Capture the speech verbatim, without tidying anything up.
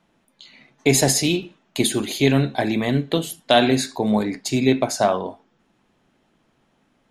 Es así que surgieron alimentos tales como el chile pasado.